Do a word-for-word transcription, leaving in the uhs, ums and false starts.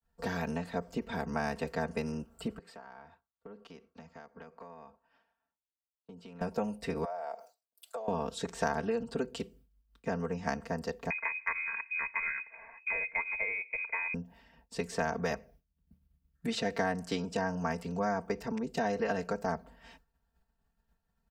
การนะครับที่ผ่านมาจากการเป็นที่ปรึกษาธุรกิจนะครับแล้วก็จริงๆแล้วต้องถือว่าก็ศึกษาเรื่องธุรกิจการบริหารการจัดการศึกษาแบบวิชาการจริงจังหมายถึงว่าไปทำวิจัยหรืออะไรก็ตาม